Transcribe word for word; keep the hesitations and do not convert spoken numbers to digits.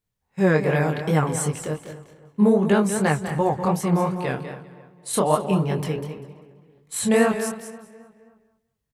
Högröd i ansiktet, modern snett bakom sin make, sa ingenting. Snöt